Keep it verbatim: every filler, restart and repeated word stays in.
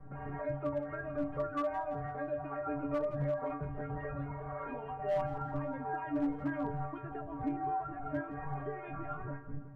And the momentum is turned around, and the Diamonds is over here on the string killing. Two on one. Simon, Simon, two with the double team move on the two. Straight down.